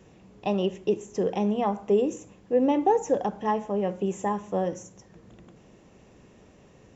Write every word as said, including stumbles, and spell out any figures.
And if it's to any of these, remember to apply for your visa first.